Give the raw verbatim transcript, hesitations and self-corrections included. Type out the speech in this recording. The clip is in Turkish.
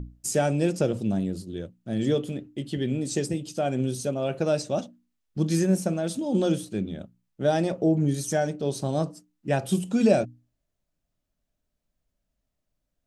müzisyenleri tarafından yazılıyor. Yani Riot'un ekibinin içerisinde iki tane müzisyen arkadaş var. Bu dizinin senaryosunu onlar üstleniyor. Ve hani o müzisyenlikte o sanat ya tutkuyla